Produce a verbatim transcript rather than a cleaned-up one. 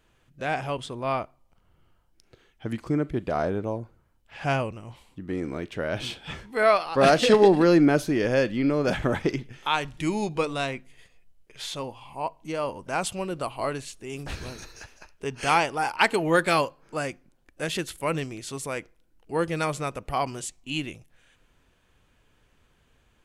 that helps a lot. Have you cleaned up your diet at all? Hell no. You being like trash. Bro, Bro that shit will really mess with your head. You know that, right? I do, but like, it's so hard. Yo, that's one of the hardest things. Like, the diet. Like, I can work out. Like, that shit's fun to me. So it's like, working out's not the problem. It's eating.